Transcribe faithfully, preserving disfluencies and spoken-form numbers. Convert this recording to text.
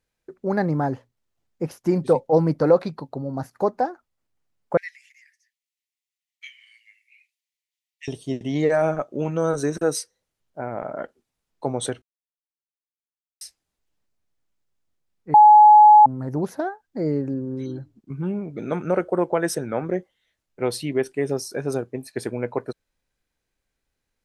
Un animal Sí. extinto o mitológico como mascota. ¿Cuál Elegiría una de esas ah, como ser. es? ¿Medusa? El... Ujú, No, no recuerdo cuál es el nombre, pero sí, ves que esas, esas serpientes que según le cortas.